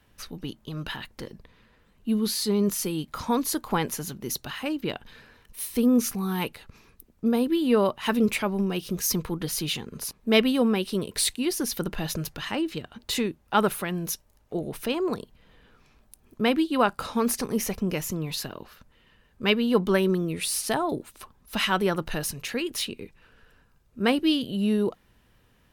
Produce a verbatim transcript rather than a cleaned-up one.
will be impacted. You will soon see consequences of this behaviour. Things like maybe you're having trouble making simple decisions. Maybe you're making excuses for the person's behaviour to other friends or family. Maybe you are constantly second-guessing yourself. Maybe you're blaming yourself for how the other person treats you. Maybe you